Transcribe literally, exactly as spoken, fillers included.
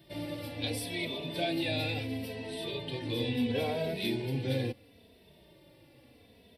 La sua montagna sotto l'ombra di un bel